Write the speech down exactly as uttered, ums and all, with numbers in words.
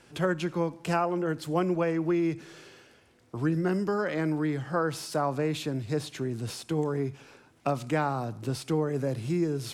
Liturgical calendar, it's one way we remember and rehearse salvation history, the story of God, the story that he is